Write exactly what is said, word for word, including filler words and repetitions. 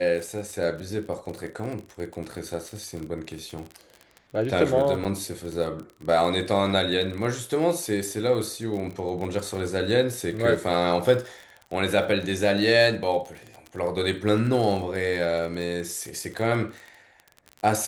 Eh, ça, c'est abusé par contre. Et comment on pourrait contrer ça? Ça, c'est une bonne question. Bah Putain, je me justement, demande si c'est faisable. Bah, en étant un alien. Moi, justement, c'est c'est là aussi où on peut rebondir sur les aliens. C'est que, ouais, enfin, en fait, on les appelle des aliens. Bon, on peut, on peut leur donner plein de noms en vrai, euh, mais c'est c'est quand même assez